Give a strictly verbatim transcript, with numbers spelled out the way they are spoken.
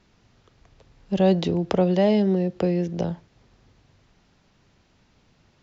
радиоуправляемые поезда